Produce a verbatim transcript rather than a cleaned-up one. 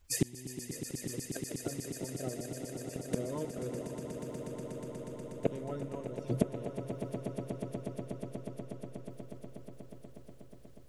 Sí, sí, sí, sí, sí, sí, sí, bastante contrario, pero, pero igual no lo es.